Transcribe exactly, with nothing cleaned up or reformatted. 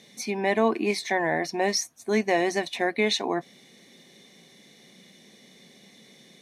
to Middle Easterners, mostly those of Turkish or